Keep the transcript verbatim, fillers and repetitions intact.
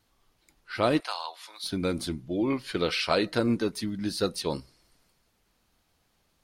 Scheiterhaufen sind ein Symbol für das Scheitern der Zivilisation.